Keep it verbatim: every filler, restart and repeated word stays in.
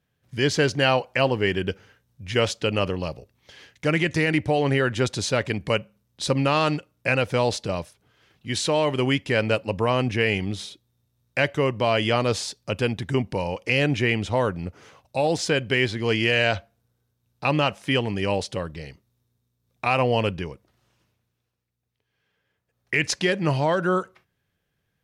This has now elevated just another level. Going to get to Andy Pollin here in just a second, but some non-N F L stuff. You saw over the weekend that LeBron James, echoed by Giannis Antetokounmpo and James Harden, all said basically, yeah, I'm not feeling the All-Star game. I don't want to do it. It's getting harder